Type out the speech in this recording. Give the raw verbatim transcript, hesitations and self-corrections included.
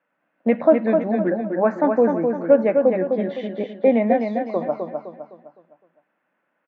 L'épreuve de double voit s'imposer Claudia Kodjokic et Elena Suková.